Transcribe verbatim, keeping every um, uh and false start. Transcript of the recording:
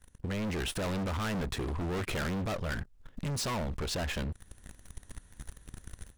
Rangers fell in behind the two who were carrying Butler, in solemn procession.